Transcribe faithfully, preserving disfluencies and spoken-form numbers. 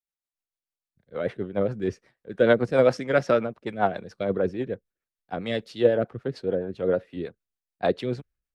Eu acho que eu vi um negócio desse. Eu também aconteceu um negócio engraçado, né, porque na na escola em Brasília, a minha tia era professora, né, de geografia. Aí tinha uns